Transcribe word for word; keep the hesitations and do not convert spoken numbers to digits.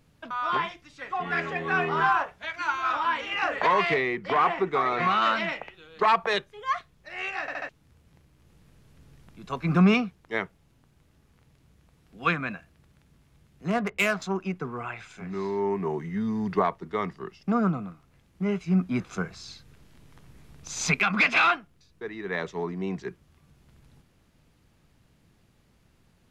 Okay, drop the gun. Come on. Drop it. You talking to me? Yeah. Wait a minute. Let the asshole eat the rice first. No, no, you drop the gun first. No, no, no, no. Let him eat first. Sick up, get on! Better eat it, asshole. He means it.